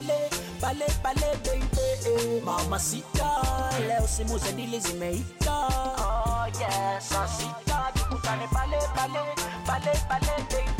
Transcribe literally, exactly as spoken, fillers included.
Bale, bale, baby. Mamacita, leo simu za dili zimeita. Oh yes, asita, tukutane bale, bale, bale, bale, baby.